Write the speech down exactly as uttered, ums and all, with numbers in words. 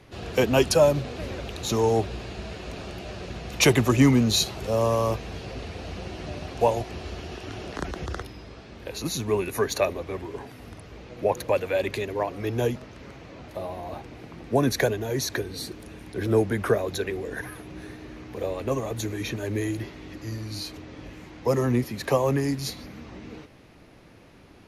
at nighttime, so checking for humans. Uh, well, yeah, so this is really the first time I've ever walked by the Vatican around midnight. Uh, one, it's kind of nice because there's no big crowds anywhere. But uh, another observation I made is right underneath these colonnades,